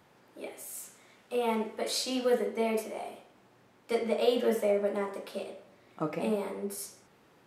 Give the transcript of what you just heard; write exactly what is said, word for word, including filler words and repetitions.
Yes. And, but she wasn't there today. The, the aide was there, but not the kid. Okay. And